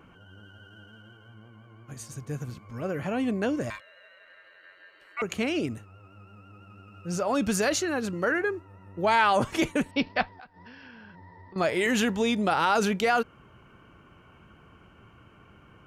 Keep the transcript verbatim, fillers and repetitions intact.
Why, since the death of his brother? How do I even know that? Cain. This is the only possession? I just murdered him? Wow, look at me. My ears are bleeding, my eyes are gouged.